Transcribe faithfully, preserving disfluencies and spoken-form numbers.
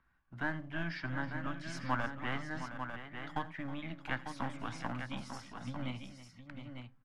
vingt-deux chemin du Lotissement La Plaine, trente-huit mille quatre cent soixante-dix Vinay